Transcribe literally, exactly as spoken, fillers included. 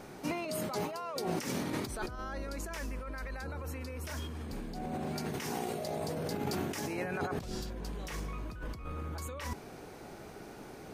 Please, Pacquiao. Saka yung isa, hindi ko nakilala kung sino isa. Hindi na nakapag...